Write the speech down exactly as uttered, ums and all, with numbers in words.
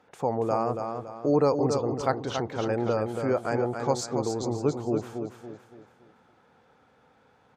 Formular oder unseren praktischen Kalender für einen kostenlosen Rückruf.